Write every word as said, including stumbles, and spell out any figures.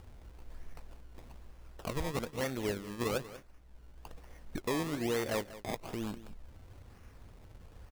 I think I'm going to end with this. The only way I've actually